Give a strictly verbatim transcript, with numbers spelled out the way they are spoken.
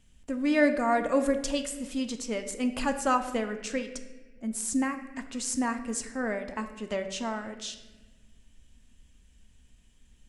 The rear guard overtakes the fugitives and cuts off their retreat, and smack after smack is heard after their charge.